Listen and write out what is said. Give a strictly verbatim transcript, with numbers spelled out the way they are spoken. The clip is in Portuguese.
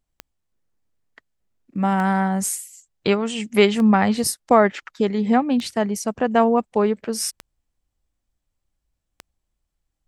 Mas eu j- vejo mais de suporte, porque ele realmente está ali só para dar o apoio para os